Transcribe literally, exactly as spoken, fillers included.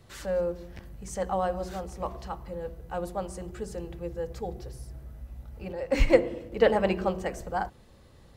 So he said, oh, I was once locked up in a, I was once imprisoned with a tortoise. You know, you don't have any context for that.